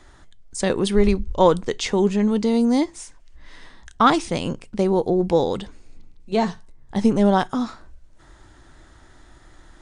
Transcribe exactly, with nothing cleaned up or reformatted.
So it was really odd that children were doing this. I think they were all bored. Yeah. I think they were like, oh,